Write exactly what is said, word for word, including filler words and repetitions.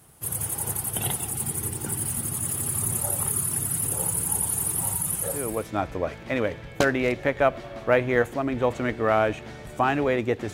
What's not to like? Anyway, thirty-eight pickup right here, Fleming's Ultimate Garage. Find a way to get this